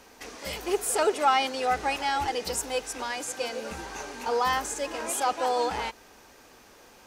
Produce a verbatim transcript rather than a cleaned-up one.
It's so dry in New York right now, and it just makes my skin elastic and supple. And